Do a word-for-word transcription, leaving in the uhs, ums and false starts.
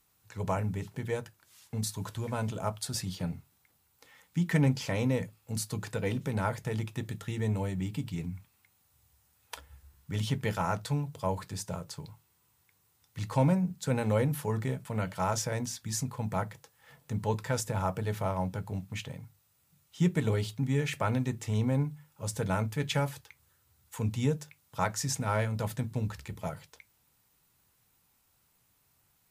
globalen Wettbewerb und Strukturwandel abzusichern? Wie können kleine und strukturell benachteiligte Betriebe neue Wege gehen? Welche Beratung braucht es dazu? Willkommen zu einer neuen Folge von Agrarscience Wissen Kompakt, dem Podcast der H P L F A Raumberg-Gumpenstein. Hier beleuchten wir spannende Themen aus der Landwirtschaft, fundiert, praxisnahe und auf den Punkt gebracht.